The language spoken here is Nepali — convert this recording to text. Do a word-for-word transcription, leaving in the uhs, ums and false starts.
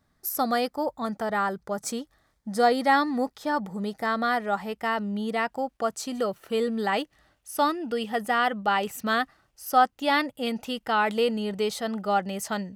समयको अन्तरालपछि, जयराम मुख्य भूमिकामा रहेका मीराको पछिल्लो फिल्मलाई सन् दुई हजार बाइसमा सत्यान एन्थिकाडले निर्देशन गर्नेछन्।